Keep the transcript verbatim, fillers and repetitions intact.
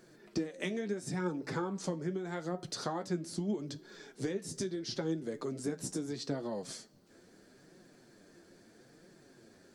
Der Engel des Herrn kam vom Himmel herab, trat hinzu und wälzte den Stein weg und setzte sich darauf.